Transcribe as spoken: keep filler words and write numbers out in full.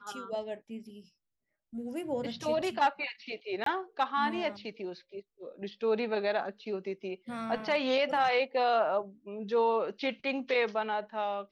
अच्छी हुआ करती थी। मूवी बहुत अच्छी स्टोरी थी। काफी अच्छी थी ना, कहानी हाँ अच्छी थी उसकी, स्टोरी वगैरह अच्छी होती थी। अच्छा हाँ ये था और एक अ, जो चीटिंग पे बना था,